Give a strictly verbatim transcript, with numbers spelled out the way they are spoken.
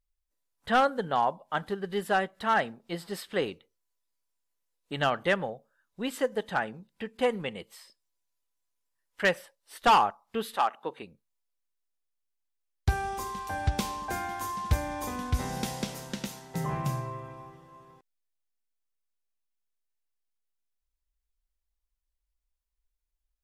Turn the knob until the desired time is displayed. In our demo, we set the time to ten minutes. Press Start to start cooking.